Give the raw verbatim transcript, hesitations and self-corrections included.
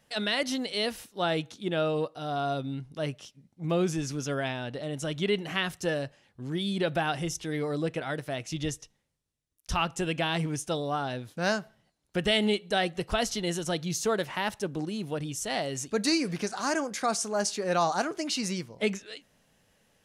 Imagine if, like, you know, um, like Moses was around and it's like you didn't have to read about history or look at artifacts. You just talk to the guy who was still alive. Yeah. But then, it, like, the question is, it's like you sort of have to believe what he says. But do you? Because I don't trust Celestia at all. I don't think she's evil. Ex-